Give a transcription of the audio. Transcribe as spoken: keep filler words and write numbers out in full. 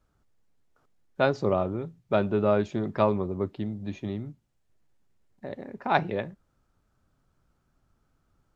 Sen sor abi. Bende daha şu kalmadı. Bakayım, düşüneyim. Ee, Kahire.